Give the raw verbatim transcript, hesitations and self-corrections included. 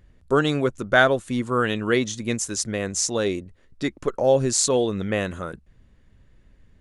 Burning with the battle fever and enraged against this man Slade, Dick put all his soul in the manhunt.